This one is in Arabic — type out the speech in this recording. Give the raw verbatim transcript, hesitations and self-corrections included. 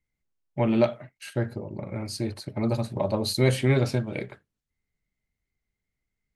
ولا لا مش فاكر والله، انا نسيت انا دخلت في بعضها، بس ماشي مين غسيل ملائكة.